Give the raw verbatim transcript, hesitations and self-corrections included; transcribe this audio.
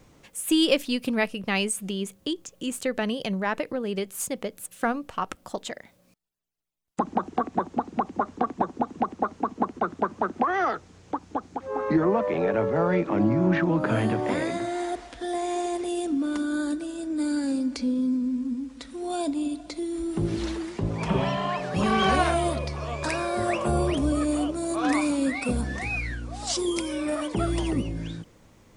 See if you can recognize these eight Easter Bunny and rabbit-related snippets from pop culture. You're looking at a very unusual kind of egg. Plenty money, nineteen twenty-two. Let other women make a fool of you.